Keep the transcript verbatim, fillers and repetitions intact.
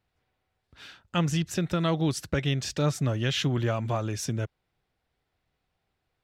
Am siebzehnten August beginnt das neue Schuljahr am Wallis in der